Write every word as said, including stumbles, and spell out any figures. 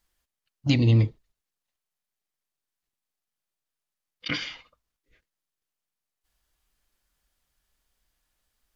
Dimmi, dimmi.